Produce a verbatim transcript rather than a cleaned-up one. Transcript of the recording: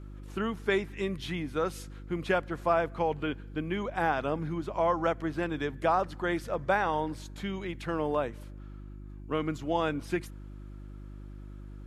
through faith in Jesus, whom chapter five called the, the new Adam, who's our representative, God's grace abounds to eternal life. Romans one, six